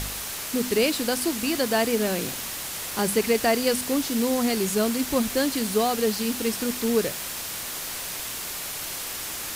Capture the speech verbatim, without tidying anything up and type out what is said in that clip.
no trecho da subida da Ariranha. As secretarias continuam realizando importantes obras de infraestrutura.